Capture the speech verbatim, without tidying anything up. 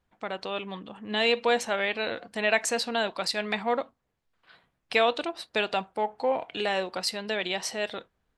para todo el mundo. Nadie puede saber, tener acceso a una educación mejor que otros, pero tampoco la educación debería ser